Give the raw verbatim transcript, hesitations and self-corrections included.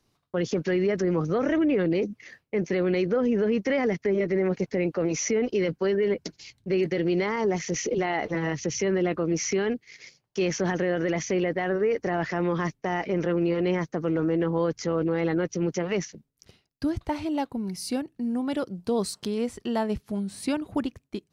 Por ejemplo, hoy día tuvimos dos reuniones, entre una y dos y dos y tres, a las tres ya tenemos que estar en comisión y después de, de terminar la, ses la, la sesión de la comisión, que eso es alrededor de las seis de la tarde, trabajamos hasta en reuniones hasta por lo menos ocho o nueve de la noche muchas veces. Tú estás en la comisión número dos, que es la de función